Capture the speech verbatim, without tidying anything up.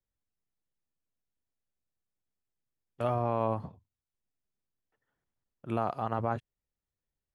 اه لا انا بعشق.